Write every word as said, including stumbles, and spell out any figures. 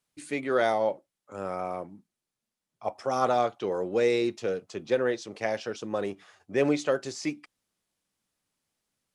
figure out um, a product or a way to to generate some cash or some money, then we start to seek